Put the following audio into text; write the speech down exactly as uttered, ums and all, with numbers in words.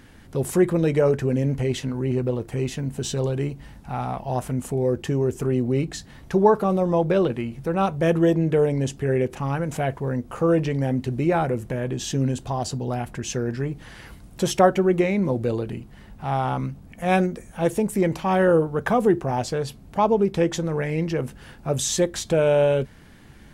They'll frequently go to an inpatient rehabilitation facility, uh, often for two or three weeks, to work on their mobility. They're not bedridden during this period of time. In fact, we're encouraging them to be out of bed as soon as possible after surgery to start to regain mobility. Um, and I think the entire recovery process probably takes in the range of, of six to